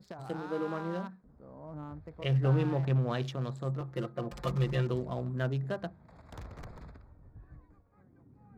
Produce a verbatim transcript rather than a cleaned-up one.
hacerlo de la humanidad. Es lo mismo que hemos hecho nosotros, que lo estamos metiendo a una big data.